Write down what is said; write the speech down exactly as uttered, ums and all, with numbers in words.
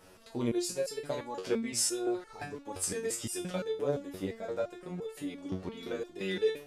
Universitățile care vor trebui să aibă porțile deschise într-adevăr de fiecare dată când vor fi grupurile de elevi